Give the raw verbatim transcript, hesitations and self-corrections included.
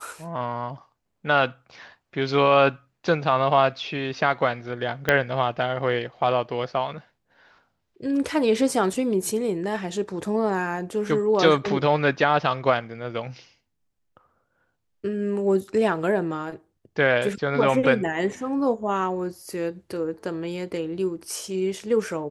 哦，那比如说正常的话，去下馆子两个人的话，大概会花到多少呢？嗯，看你是想去米其林的还是普通的啦。就是就如果说，就普通的家常馆子那种，嗯，我两个人嘛，就对，是如就那果是种本男生的话，我觉得怎么也得六七十六十欧